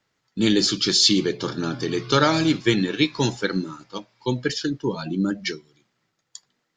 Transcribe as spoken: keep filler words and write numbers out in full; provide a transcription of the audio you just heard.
Nelle successive tornate elettorali venne riconfermato con percentuali maggiori.